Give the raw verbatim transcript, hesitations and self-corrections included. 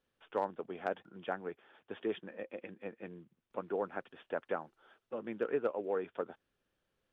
storm that we had in January, the station in, in, in Bundoran had to be stepped down. So, I mean, there is a worry for the